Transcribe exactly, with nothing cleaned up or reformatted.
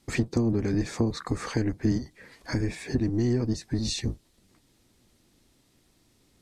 profitant de la défense qu'offrait le pays, avait fait les meilleures dispositions.